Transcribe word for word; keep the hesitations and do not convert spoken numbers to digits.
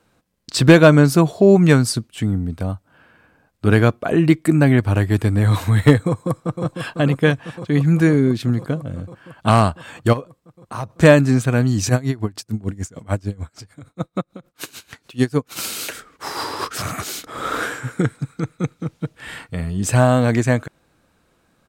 집에 가면서 호흡 연습 중입니다. 노래가 빨리 끝나길 바라게 되네요. 왜요? 하니까 좀 힘드십니까? 아, 여, 앞에 앉은 사람이 이상하게 볼지도 모르겠어요. 맞아요, 맞아요. 뒤에서 예, 이상하게 생각.